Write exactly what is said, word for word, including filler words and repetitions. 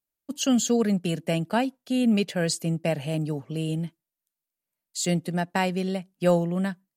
Kutsun suurin piirtein kaikkiin Midhurstin perheen juhliin. Syntymäpäiville, jouluna,